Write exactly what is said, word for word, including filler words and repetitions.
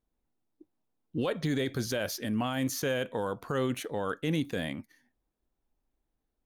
what do they possess in mindset or approach or anything